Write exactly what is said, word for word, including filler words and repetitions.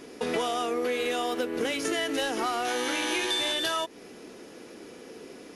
Worry all the place in the hurry.